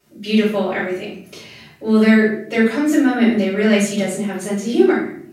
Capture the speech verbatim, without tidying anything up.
beautiful, everything. Well, there there comes a moment when they realize he doesn't have a sense of humor.